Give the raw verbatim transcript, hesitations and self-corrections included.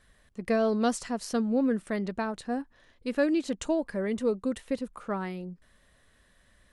The girl must have some woman friend about her, if only to talk her into a good fit of crying.